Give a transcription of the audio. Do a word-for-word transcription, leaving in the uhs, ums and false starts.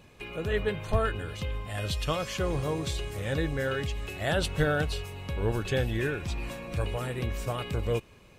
They've been partners as talk show hosts and in marriage, as parents for over ten years, providing thought-provoking